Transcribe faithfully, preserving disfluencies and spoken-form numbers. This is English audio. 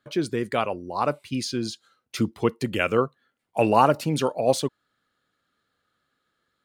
They've got a lot of pieces to put together. A lot of teams are also